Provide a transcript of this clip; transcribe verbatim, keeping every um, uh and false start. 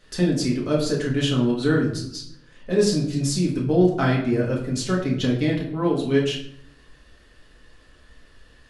tendency to upset traditional observances. Edison conceived the bold idea of constructing gigantic rolls which,